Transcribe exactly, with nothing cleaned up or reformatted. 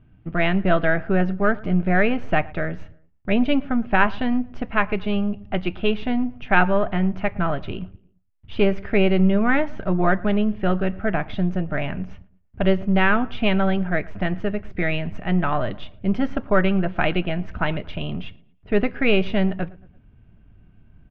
brand builder who has worked in various sectors, ranging from fashion to packaging, education, travel, and technology. She has created numerous award-winning feel-good productions and brands, but is now channeling her extensive experience and knowledge into supporting the fight against climate change through the creation of